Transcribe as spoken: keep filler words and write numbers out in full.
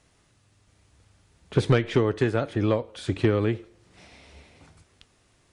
Just make sure it is actually locked securely.